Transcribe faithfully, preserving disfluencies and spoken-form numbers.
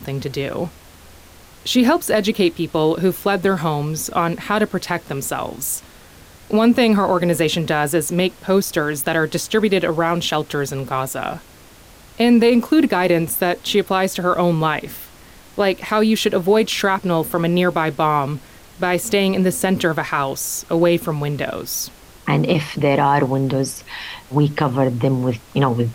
thing to do. She helps educate people who fled their homes on how to protect themselves. One thing her organization does is make posters that are distributed around shelters in Gaza. And they include guidance that she applies to her own life, like how you should avoid shrapnel from a nearby bomb by staying in the center of a house, away from windows. And if there are windows, we cover them with, you know, with